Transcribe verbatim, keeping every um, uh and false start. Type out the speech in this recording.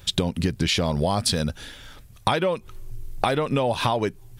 don't get Deshaun Watson. I don't I don't know how it